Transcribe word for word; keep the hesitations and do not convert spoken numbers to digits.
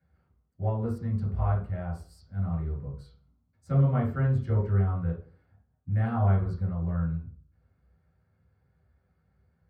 while listening to podcasts and audiobooks. Some of my friends joked around that now I was going to learn